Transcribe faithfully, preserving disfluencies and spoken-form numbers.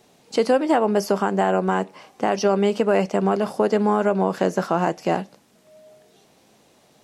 چطور میتوان به سخن درآمد در جامعه‌ای که با احتمال خود ما را مؤاخذه خواهد کرد؟